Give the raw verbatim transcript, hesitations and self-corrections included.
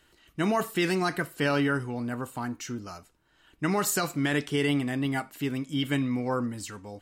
No more feeling like a failure who will never find true love. No more self-medicating and ending up feeling even more miserable.